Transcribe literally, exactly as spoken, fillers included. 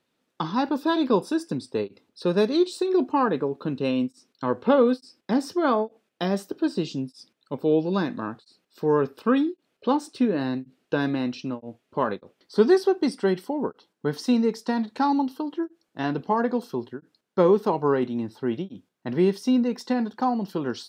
a hypothetical system state, so that each single particle contains our pose as well as the positions of all the landmarks for a three plus two n dimensional particle. So this would be straightforward. We've seen the extended Kalman filter and the particle filter both operating in three D. And we have seen the extended Kalman filter